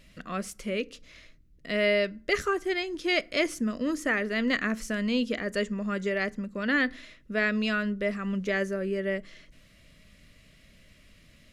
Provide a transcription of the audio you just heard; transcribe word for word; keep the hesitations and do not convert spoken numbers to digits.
آزتک، به خاطر اینکه اسم اون سرزمین افسانه‌ای که ازش مهاجرت میکنن و میان به همون جزایر